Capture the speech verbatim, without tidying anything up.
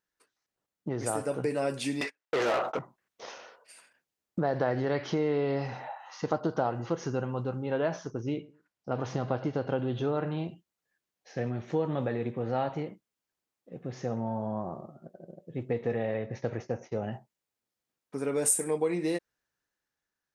queste Esatto, dabbenaggini. esatto. Beh, dai, direi che si è fatto tardi, forse dovremmo dormire adesso, così la prossima partita tra due giorni saremo in forma, belli riposati e possiamo eh, ripetere questa prestazione. Potrebbe essere una buona idea.